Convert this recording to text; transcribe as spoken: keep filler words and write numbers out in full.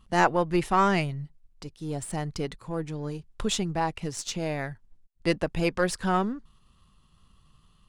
"That will be fine," Dickie assented cordially, pushing back his chair. "Did the papers come?"